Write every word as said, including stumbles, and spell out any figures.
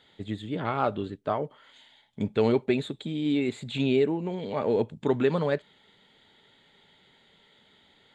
desviados e tal. Então eu penso que esse dinheiro não, o problema não é